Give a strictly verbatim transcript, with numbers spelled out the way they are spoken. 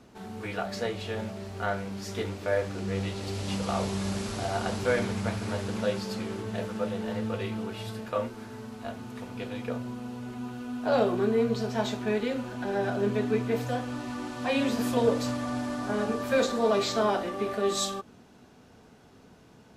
relaxation and skin therapy, really just to chill out. Uh, I'd very much recommend the place to everybody and anybody who wishes to come. Um, come and give it a go. Hello, my name's Natasha Purdue, uh, Olympic weightlifter. I use the float. Um, first of all, I started because